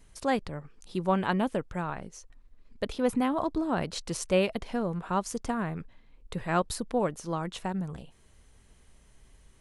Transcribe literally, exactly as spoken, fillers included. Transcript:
Later, he won another prize, but he was now obliged to stay at home half the time to help support the large family.